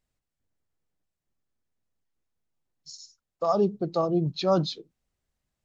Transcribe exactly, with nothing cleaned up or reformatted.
तारीख पे तारीख जज।